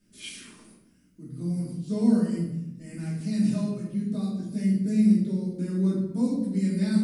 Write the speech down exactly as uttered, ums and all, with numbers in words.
was going soaring, and I can't help it. You thought the same thing until there was supposed to be an announcement.